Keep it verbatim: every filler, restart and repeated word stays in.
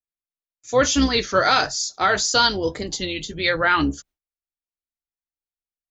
Fortunately for us, our sun will continue to be around.